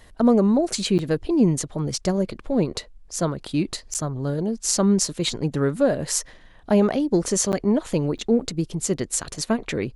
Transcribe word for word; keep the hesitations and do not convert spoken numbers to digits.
Among a multitude of opinions upon this delicate point, some acute, some learned, some sufficiently the reverse, I am able to select nothing which ought to be considered satisfactory,